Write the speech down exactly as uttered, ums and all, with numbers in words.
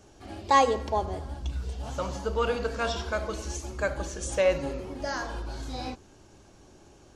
Taj je pobednik. Samo si zaboravio da kažeš kako se, kako se sedi. Da.